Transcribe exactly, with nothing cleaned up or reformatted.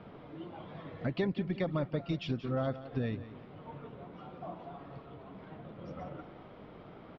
I came to pick up my package that arrived today.